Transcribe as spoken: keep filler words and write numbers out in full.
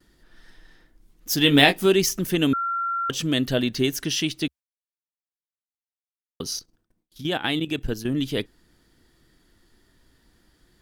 Zu den merkwürdigsten Phänomenen der deutschen Mentalitätsgeschichte aus. Hier einige persönliche Erklärungen.